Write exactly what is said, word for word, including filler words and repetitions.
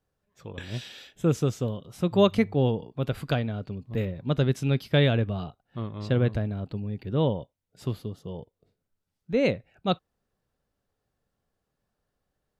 そうだね。そうそうそう。そこは結構また深いなと思って、うん、また別の機会あれば調べたいなと思うけど、うんうんうん、そうそうそう。で、まあ